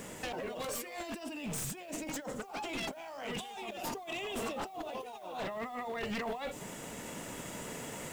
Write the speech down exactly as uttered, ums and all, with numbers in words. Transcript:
Santa doesn't exist. It's your fucking parents. Oh, you destroyed innocence. Oh my God. No, no, no. Wait. You know what?